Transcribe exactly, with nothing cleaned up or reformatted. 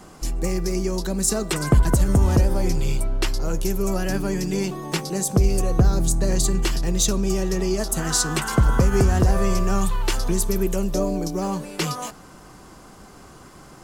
Baby, you got me so good. I tell me whatever you need, I'll give you whatever you need. Let's meet at the love station and show me a little attention. Oh, baby, I love you, you know. Please, baby, don't do me wrong.